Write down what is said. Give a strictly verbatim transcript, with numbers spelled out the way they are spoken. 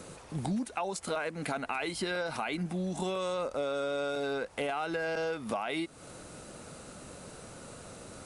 Gut austreiben kann Eiche, Hainbuche, äh, Erle, Weid.